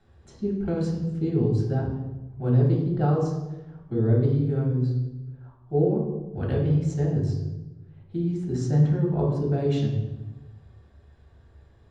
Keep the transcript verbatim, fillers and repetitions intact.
Till a person feels that whatever he does, wherever he goes, or whatever he says, he is the center of observation.